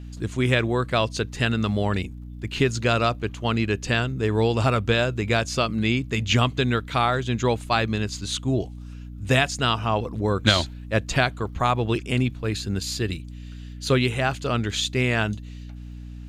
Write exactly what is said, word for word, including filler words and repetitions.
If we had workouts at ten in the morning, the kids got up at twenty to ten. They rolled out of bed. They got something to eat. They jumped in their cars and drove five minutes to school. That's not how it works no. at Tech or probably any place in the city. So you have to understand